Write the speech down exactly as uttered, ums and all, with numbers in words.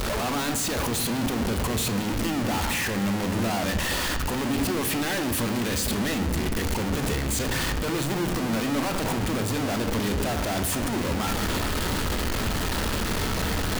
Avanzi ha costruito un percorso di induction modulare con l'obiettivo finale di fornire strumenti e competenze per lo sviluppo di una rinnovata cultura aziendale proiettata al futuro, ma